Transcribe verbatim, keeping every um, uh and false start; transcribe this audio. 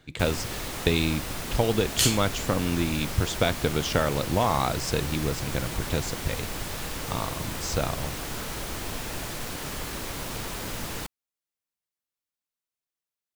because they told it too much from the perspective of Charlotte Laws that he wasn't going to participate. Um, so...